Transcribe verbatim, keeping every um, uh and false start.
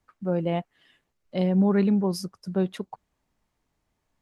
böyle, eee, moralim bozuktu. Böyle çok